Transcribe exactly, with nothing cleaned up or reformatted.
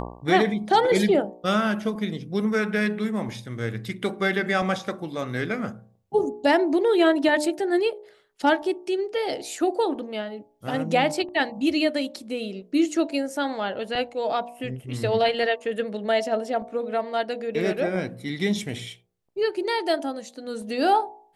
Böyle Heh, bir böyle tanışıyor. ha, çok ilginç. Bunu böyle de duymamıştım böyle. TikTok böyle bir amaçla kullanılıyor öyle mi? Bu, ben bunu yani gerçekten hani fark ettiğimde şok oldum yani. Ha. Hani gerçekten bir ya da iki değil. Birçok insan var. Özellikle o absürt işte Hmm. olaylara çözüm bulmaya çalışan programlarda Evet görüyorum. evet ilginçmiş. Diyor ki nereden tanıştınız diyor.